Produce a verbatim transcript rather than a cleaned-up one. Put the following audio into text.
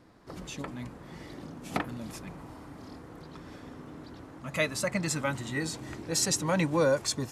shortening and lengthening. Okay, the second disadvantage is this system only works with